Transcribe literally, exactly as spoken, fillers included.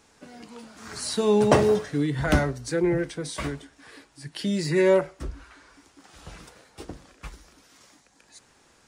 So here we have the generator switch, the keys here.